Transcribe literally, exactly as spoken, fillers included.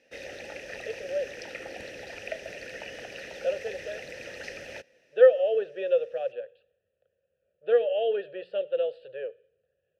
That'll take a second. There will always be another project. There will always be something else to do.